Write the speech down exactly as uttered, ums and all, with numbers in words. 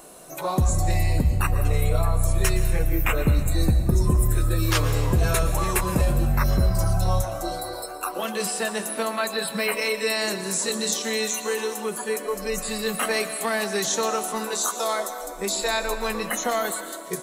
Folks stand and they all flip, everybody just move, cause they only love you and everything's over. One descendant film, I just made eight ends. This industry is riddled with fickle bitches and fake friends. They showed up from the start, they shadow in the charts. If